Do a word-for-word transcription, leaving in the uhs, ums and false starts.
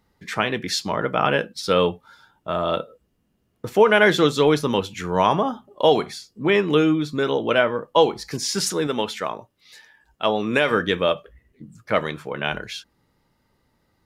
trying to be smart about it. So uh, the 49ers was always the most drama, always. Win, lose, middle, whatever, always. Consistently the most drama. I will never give up covering the 49ers.